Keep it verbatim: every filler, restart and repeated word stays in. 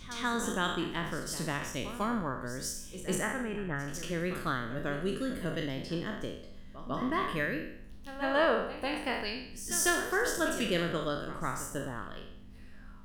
tell us about the efforts to vaccinate farm workers is F M eighty-nine's Carrie Klein with our weekly COVID nineteen update. Welcome back, Carrie. Hello. Thanks, Kathleen. So first, let's begin with a look across the valley.